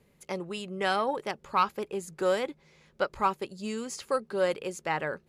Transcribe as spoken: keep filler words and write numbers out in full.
And we know that profit is good, but profit used for good is better.